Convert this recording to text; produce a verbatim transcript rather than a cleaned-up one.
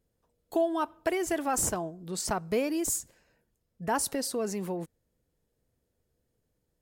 com a preservação dos saberes das pessoas envolvidas